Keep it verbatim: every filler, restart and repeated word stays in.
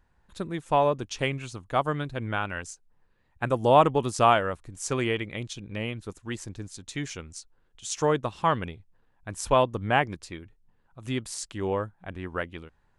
constantly followed the changes of government and manners, and the laudable desire of conciliating ancient names with recent institutions destroyed the harmony and swelled the magnitude of the obscure and irregular.